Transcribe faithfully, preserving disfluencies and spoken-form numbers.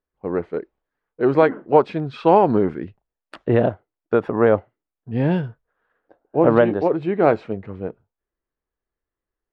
horrific. It was like watching Saw movie. Yeah, but for real. Yeah. What Horrendous. Did you, what did you guys think of it?